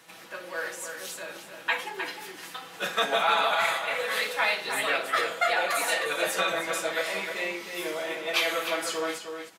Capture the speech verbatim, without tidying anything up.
the worst for some. I can't believe it. Wow. I literally try and just like, yeah, we did. That's something, anything, you know, any, any other fun stories, stories?